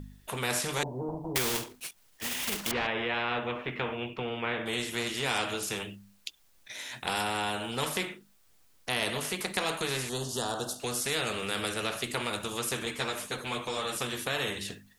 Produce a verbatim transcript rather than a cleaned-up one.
começa a invadir o rio. E aí a água fica um tom mais- meio esverdeado, assim. Ah, não fica, é, não fica aquela coisa esverdeada, tipo oceano, né? Mas ela fica, ma- você vê que ela fica com uma coloração diferente.